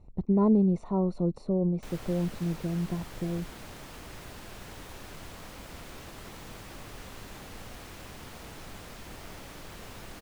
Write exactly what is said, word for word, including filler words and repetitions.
but none in his household saw Mister Thornton again that day.